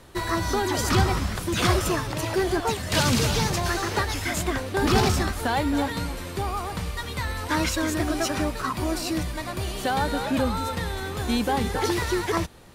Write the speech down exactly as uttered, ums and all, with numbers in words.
対象の認識を下方修サードクローンディバイド緊急回